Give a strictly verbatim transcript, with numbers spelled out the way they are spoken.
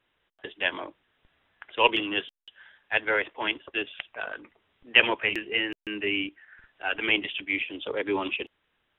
this demo. So I'll be using this at various points. This uh, demo page is in the uh, the main distribution, so everyone should